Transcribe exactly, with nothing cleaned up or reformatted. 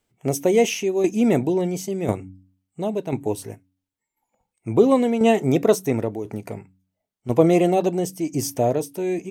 Настоящее его имя было не Семен, но об этом после. Был он у меня непростым работником, но по мере надобности и старостою, и